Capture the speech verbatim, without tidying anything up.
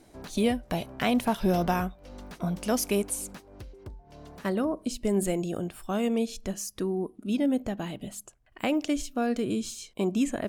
hier bei Einfach Hörbar. Und los geht's! Hallo, ich bin Sandy und freue mich, dass du wieder mit dabei bist. Eigentlich wollte ich in dieser